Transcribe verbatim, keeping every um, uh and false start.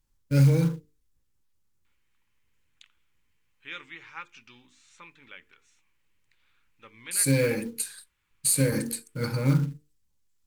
Uh-huh. Here we have to do something like this. The minute Certo, certo. Aham.